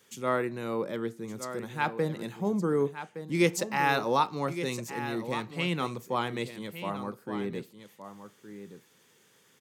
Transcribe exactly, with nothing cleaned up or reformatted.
should already know everything that's going to happen. In Homebrew, you get to add a lot more things in your campaign on the fly, making it far more creative.